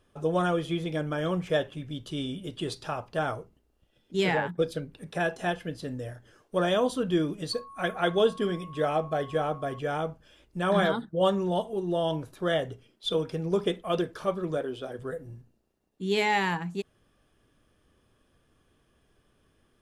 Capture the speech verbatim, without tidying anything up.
The one I was using on my own ChatGPT, it just topped out. Yeah. I put some attachments in there. What I also do is I, I was doing it job by job by job. Now uh-huh. I have one lo long thread so it can look at other cover letters I've written. Yeah. Yeah.